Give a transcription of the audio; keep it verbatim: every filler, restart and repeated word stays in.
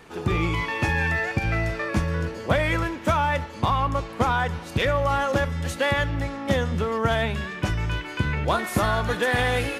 To be. Waylon tried, Mama cried, still I left her standing in the rain one summer day.